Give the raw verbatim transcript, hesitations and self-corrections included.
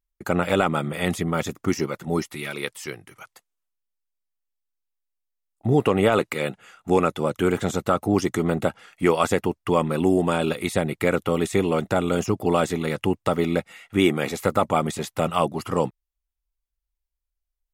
aikana elämämme ensimmäiset pysyvät muistijäljet syntyvät. Muuton jälkeen vuonna tuhatyhdeksänsataakuusikymmentä jo asetuttuamme Luumäelle isäni kertoili silloin tällöin sukulaisille ja tuttaville viimeisestä tapaamisestaan August Romp.